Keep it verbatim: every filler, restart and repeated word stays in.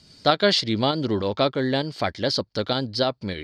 ताका श्रीमान रुडॉकाकडल्यान फाटल्या सप्तकांत जाप मेळ्ळी.